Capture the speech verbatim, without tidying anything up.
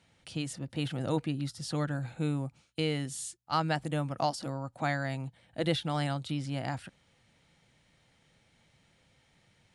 case of a patient with opiate use disorder who is on methadone but also requiring additional analgesia after